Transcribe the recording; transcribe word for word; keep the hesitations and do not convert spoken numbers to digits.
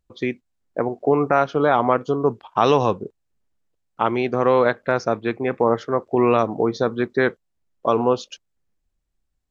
উচিত এবং কোনটা আসলে আমার জন্য ভালো হবে। আমি ধরো একটা সাবজেক্ট নিয়ে পড়াশোনা করলাম, ওই সাবজেক্টের অলমোস্ট